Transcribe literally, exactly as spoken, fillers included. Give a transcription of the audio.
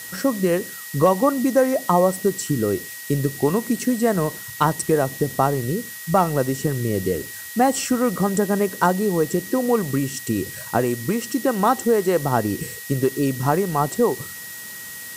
দর্শকদের গগন বিদারী আওয়াজ তো ছিলই, কিন্তু কোনো কিছুই যেন আজকে রাখতে পারেনি বাংলাদেশের মেয়েদের। ম্যাচ শুরুর ঘণ্টাখানেক আগে হয়েছে তুমুল বৃষ্টি, আর এই বৃষ্টিতে মাঠ হয়ে যায় ভারী, কিন্তু এই ভারী মাঠেও